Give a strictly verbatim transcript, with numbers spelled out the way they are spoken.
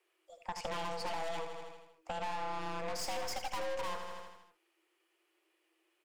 y casi no lo uso a la día. Pero no sé, no sé qué tanta